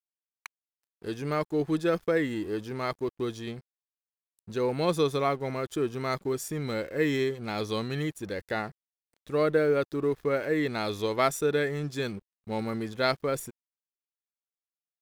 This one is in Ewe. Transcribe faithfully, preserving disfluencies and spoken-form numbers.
Edzumakoʋudzeƒe yi edzumakoto dzi. Dze wò mɔzɔzɔ la gɔme tso edzumakosi me eye nàzɔ miniti ɖeka. Trɔ ɖe ɣetoɖoƒe eye nàzɔ va se ɖe engine mɔmemidzraƒe si